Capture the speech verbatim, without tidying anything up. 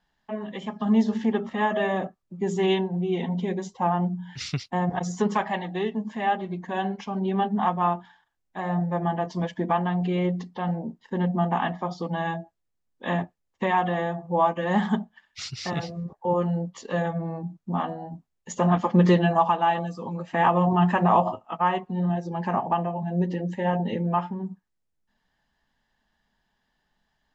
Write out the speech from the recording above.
Ich habe noch nie so viele Pferde gesehen wie in Kirgisistan. Ähm, also es sind zwar keine wilden Pferde, die können schon jemanden, aber ähm, wenn man da zum Beispiel wandern geht, dann findet man da einfach so eine äh, Pferdehorde ähm, und ähm, man ist dann einfach mit denen auch alleine so ungefähr. Aber man kann da auch reiten, also man kann auch Wanderungen mit den Pferden eben machen.